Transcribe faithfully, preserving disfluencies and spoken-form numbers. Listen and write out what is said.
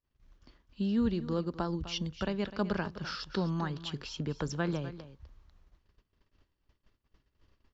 Юрий Благополучный, проверка брата, что мальчик себе позволяет.